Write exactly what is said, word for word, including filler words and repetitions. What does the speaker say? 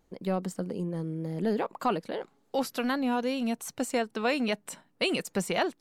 Jag beställde in en löjrom, Kalix-löjrom. Ostronen, ja, det är inget speciellt. Det var inget, inget speciellt.